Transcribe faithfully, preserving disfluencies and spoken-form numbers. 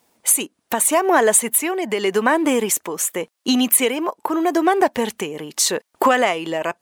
Sì, passiamo alla sezione delle domande e risposte. Inizieremo con una domanda per te, Rich. Qual è il rapporto